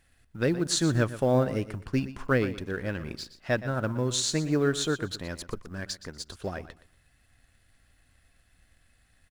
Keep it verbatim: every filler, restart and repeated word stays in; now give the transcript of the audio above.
They would soon have fallen a complete prey to their enemies, had not a most singular circumstance put the Mexicans to flight.